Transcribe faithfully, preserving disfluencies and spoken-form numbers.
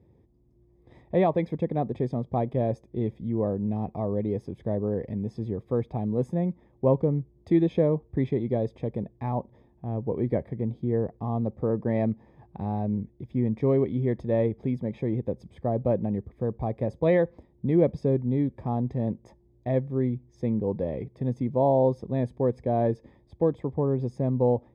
Hey, y'all, thanks for checking out the Chase Holmes podcast. If you are not already a subscriber and this is your first time listening, welcome to the show. Appreciate you guys checking out uh, what we've got cooking here on the program. Um, if you enjoy what you hear today, please make sure you hit that subscribe button on your preferred podcast player. New episode, new content every single day. Tennessee Vols, Atlanta sports guys, sports reporters assemble,